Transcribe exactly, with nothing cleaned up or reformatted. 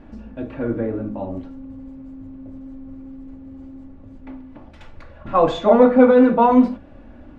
a covalent bond. How strong a covalent bond?